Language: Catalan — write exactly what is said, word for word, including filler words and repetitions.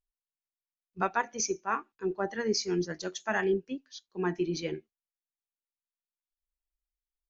Va participar en quatre edicions dels Jocs Paralímpics com a dirigent.